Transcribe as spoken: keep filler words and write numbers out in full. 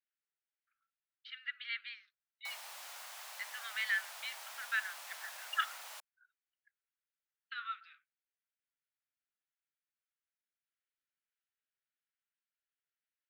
Şimdi bilebildik. E tamam elendim. bir sıfır ben öndeyim. Tamam canım.